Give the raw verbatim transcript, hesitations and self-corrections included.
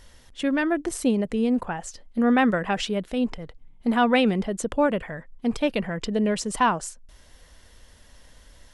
She remembered the scene at the inquest, and remembered how she had fainted, and how Raymond had supported her and taken her to the nurse's house.